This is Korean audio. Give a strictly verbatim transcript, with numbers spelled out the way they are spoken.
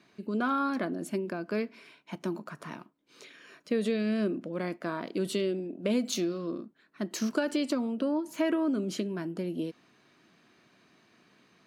이구나 라는 생각을 했던 것 같아요. 저 요즘 뭐랄까 요즘 매주 한 두 가지 정도 새로운 음식 만들기에